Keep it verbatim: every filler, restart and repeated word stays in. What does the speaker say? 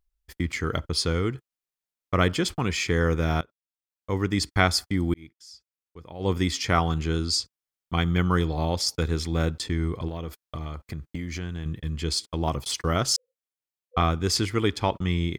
future episode. But I just want to share that over these past few weeks, with all of these challenges, my memory loss that has led to a lot of uh, confusion and, and just a lot of stress, uh, this has really taught me